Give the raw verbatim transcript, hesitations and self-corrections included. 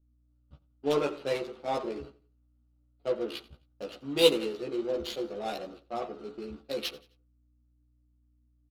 one of the things that probably covers as many as any one single item is probably being patient.